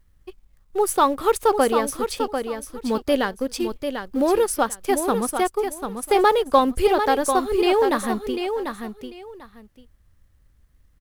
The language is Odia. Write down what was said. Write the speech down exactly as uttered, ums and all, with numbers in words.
ମୁଁ ସଂଘର୍ଷ କରି ଆସୁଛି ମୋତେ ଲାଗୁଛି ମୋର ସ୍ୱାସ୍ଥ୍ୟ ସମସ୍ୟାକୁ ସେମାନେ ଗମ୍ଭୀରତାର ସହ ନେଉନାହାନ୍ତି।